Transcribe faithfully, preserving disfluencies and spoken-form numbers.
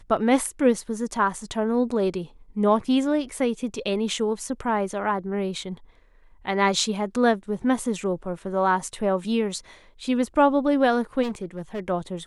But Miss Bruce was a taciturn old lady, not easily excited to any show of surprise or admiration, and as she had lived with Missus Roper for the last twelve years, she was probably well acquainted with her daughter's